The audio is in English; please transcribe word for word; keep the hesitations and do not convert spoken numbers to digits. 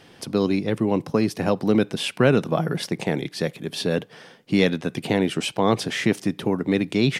responsibility everyone plays to help limit the spread of the virus, the county executive said. He added that the county's response has shifted toward a mitigation